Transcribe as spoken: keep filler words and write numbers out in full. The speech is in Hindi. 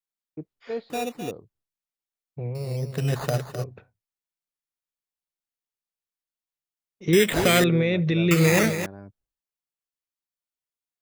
इतने शार्प लोग। हम्म, इतने शार्प लोग। एक साल में दिल्ली में